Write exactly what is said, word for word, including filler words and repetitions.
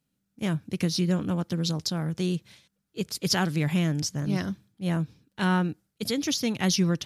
Yeah, because you don't know what the results are. The it's it's out of your hands then. Yeah. Yeah. Um, it's interesting as you were